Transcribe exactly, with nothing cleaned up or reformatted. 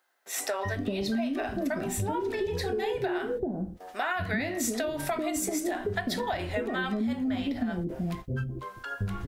stole the newspaper from his lovely little neighbour. Margaret stole from her sister a toy her mum had made her.